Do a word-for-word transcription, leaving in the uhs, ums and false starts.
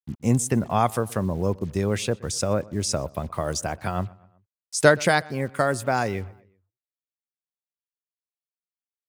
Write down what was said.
Instant offer from a local dealership or sell it yourself on cars dot com. Start tracking your car's value